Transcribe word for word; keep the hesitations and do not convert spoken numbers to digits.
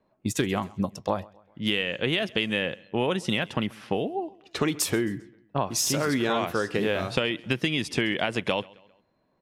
He's too young not to play. Yeah, he has been there. Well, what is he now? twenty-four? twenty-two. Oh, he's Jesus so young Christ. for a keeper. Yeah. So the thing is too, as a goal